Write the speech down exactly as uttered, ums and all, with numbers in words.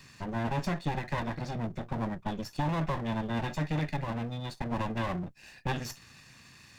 A la derecha quiere que haya crecimiento económico. El de izquierda también. El de derecha quiere que no haya niños que mueran de hambre. El de